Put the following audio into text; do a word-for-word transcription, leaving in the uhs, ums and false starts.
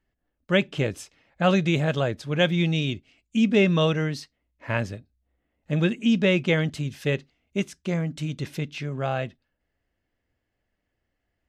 Brake kits, L E D headlights, whatever you need, eBay Motors has it. And with eBay Guaranteed Fit, it's guaranteed to fit your ride.